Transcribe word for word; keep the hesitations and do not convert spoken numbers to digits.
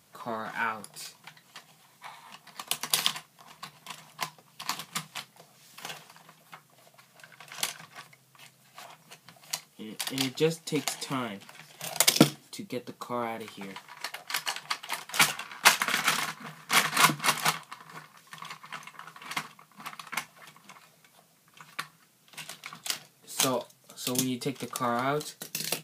car out. And it, and it just takes time to get the car out of here. So, so when you take the car out,